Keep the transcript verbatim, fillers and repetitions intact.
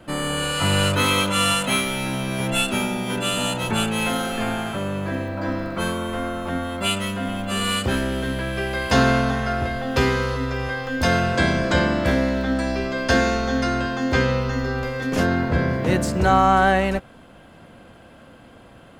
It's nine.